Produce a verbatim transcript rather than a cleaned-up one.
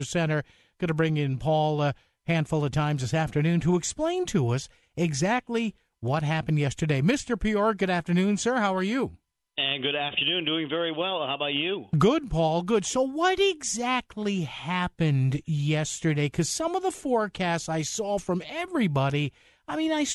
Center. Going to bring in Paul a handful of times this afternoon to explain to us exactly what happened yesterday. Mister Pure, good afternoon, sir. How are you? And good afternoon. Doing very well. How about you? Good, Paul. Good. So what exactly happened yesterday? Because some of the forecasts I saw from everybody, I mean, I